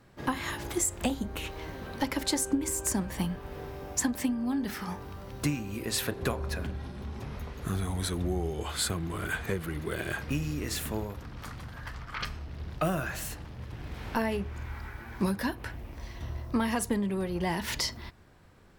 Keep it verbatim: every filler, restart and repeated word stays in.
I have this ache, like I've just missed something. Something wonderful. D is for doctor. There's always a war somewhere, everywhere. E is for Earth. I woke up. My husband had already left.